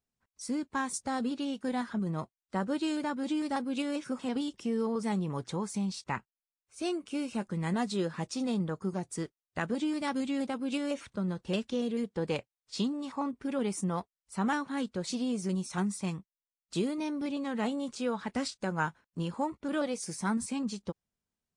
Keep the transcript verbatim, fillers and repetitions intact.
スーパースタービリー・グラハムの ダブリューダブリューダブリューエフ ヘビー級王座にも挑戦した。せんきゅうひゃくななじゅうはちねんろくがつ、ダブリューダブリューダブリューエフ との提携ルートで、新日本プロレスのサマーファイトシリーズに参戦。じゅうねんぶりの来日を果たしたが、日本プロレス参戦時と、